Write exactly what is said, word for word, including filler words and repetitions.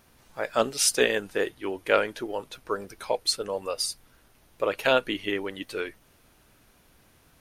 I understand that you're going to want to bring the cops in on this, but I can't be here when you do.